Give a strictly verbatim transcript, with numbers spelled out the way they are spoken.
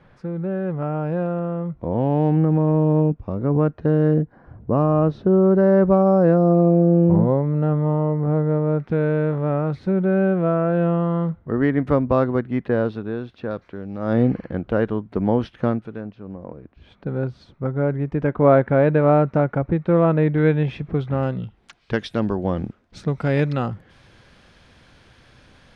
Vasudevaya. Om Namo Bhagavate Vasudevaya. Om Namo Bhagavate Vasudevaya. We're reading from Bhagavad Gita as it is, chapter nine, entitled The Most Confidential Knowledge. Bhagavad Gita taková, jaká je devátá kapitola, nejdůvěrnější poznání. Text number one. Sloka jedna.